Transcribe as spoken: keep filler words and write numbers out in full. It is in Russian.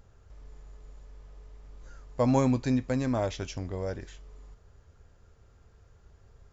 по моему ты не понимаешь о чем говоришь